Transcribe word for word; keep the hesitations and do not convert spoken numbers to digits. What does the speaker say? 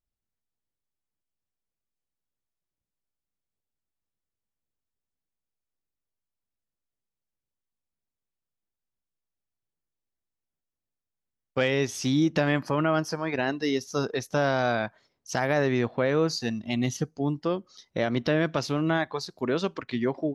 Pues sí, también fue un avance muy grande y esto, esta saga de videojuegos en, en ese punto, eh, a mí también me pasó una cosa curiosa porque yo